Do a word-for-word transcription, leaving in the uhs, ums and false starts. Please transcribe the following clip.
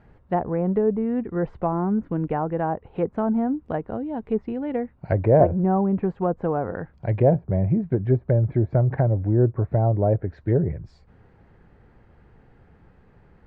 that rando dude responds when Gal Gadot hits on him, like, oh yeah, okay, see you later. I guess. Like, no interest whatsoever. I guess, man. He's been, just been through some kind of weird, profound life experience.